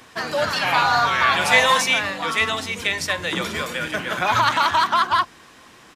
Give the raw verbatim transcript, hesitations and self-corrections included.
很多地方，有些东西，有些东西天生的有就有，没有就没有。